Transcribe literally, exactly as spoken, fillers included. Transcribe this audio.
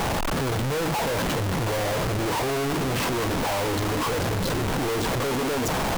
There is no question that the whole issue of the powers of the presidency was President